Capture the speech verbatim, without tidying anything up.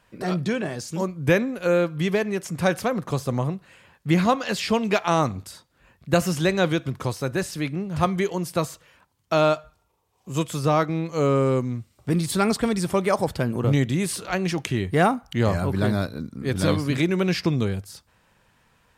Ein Döner essen. Und denn, äh, wir werden jetzt einen Teil zwei mit Costa machen. Wir haben es schon geahnt, dass es länger wird mit Costa. Deswegen haben wir uns das äh, sozusagen... Ähm, Wenn die zu lang ist, können wir diese Folge auch aufteilen, oder? Nee, die ist eigentlich okay. Ja? Ja, ja okay. Wie lange? Wie jetzt, lange wir reden über eine Stunde jetzt.